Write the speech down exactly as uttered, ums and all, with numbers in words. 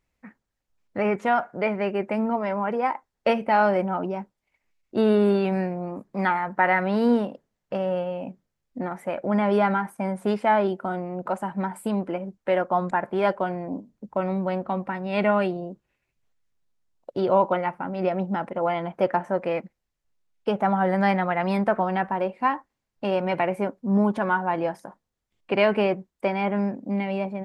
De hecho, desde que tengo memoria he estado de novia. Y mm, nada, para mí, eh, no sé, una vida más sencilla y con cosas más simples, pero compartida con, con un buen compañero y, y o con la familia misma. Pero bueno, en este caso que, que estamos hablando de enamoramiento con una pareja, eh, me parece mucho más valioso. Creo que tener una vida llena